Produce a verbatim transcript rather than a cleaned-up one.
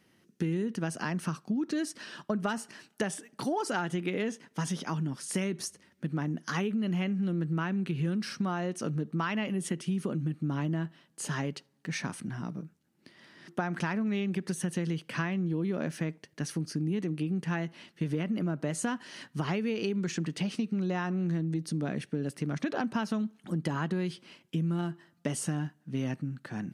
Bild, was einfach gut ist und was das Großartige ist, was ich auch noch selbst mit meinen eigenen Händen und mit meinem Gehirnschmalz und mit meiner Initiative und mit meiner Zeit geschaffen habe. Beim Kleidungnähen gibt es tatsächlich keinen Jojo-Effekt. Das funktioniert. Im Gegenteil, wir werden immer besser, weil wir eben bestimmte Techniken lernen können, wie zum Beispiel das Thema Schnittanpassung und dadurch immer besser werden können.